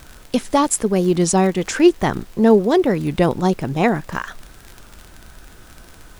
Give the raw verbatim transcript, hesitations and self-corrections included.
If that's the way you desire to treat them, no wonder you don't like America.